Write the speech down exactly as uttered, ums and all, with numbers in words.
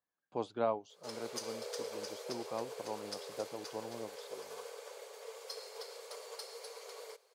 Postgraus en Dret Urbanístic i en Gestió Local per la Universitat Autònoma de Barcelona.